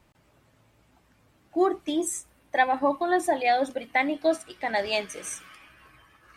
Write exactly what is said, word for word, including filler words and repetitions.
Curtiss trabajó con los aliados británicos y canadienses.